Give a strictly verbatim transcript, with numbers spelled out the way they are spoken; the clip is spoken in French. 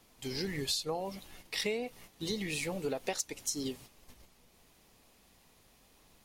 de Julius Lange crée l'illusion de la perspective.